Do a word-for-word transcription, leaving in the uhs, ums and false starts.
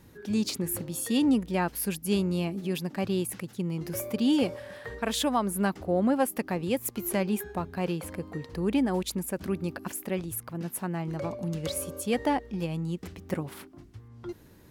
Отличный собеседник для обсуждения южнокорейской киноиндустрии, хорошо вам знакомый востоковед, специалист по корейской культуре, научный сотрудник Австралийского национального университета Леонид Петров.